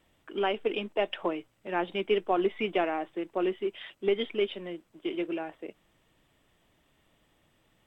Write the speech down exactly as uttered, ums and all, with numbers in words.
লাইফের ইম্প্যাক্ট হয় রাজনীতির পলিসি যারা আছে পলিসি লেজিসলেশনে যেগুলো আছে